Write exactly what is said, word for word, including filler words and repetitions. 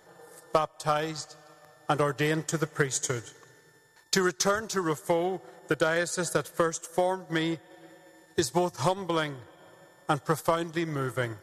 baptised and ordained to the priesthood, to return to Raphoe, the diocese that first formed me, is both humbling and profoundly moving.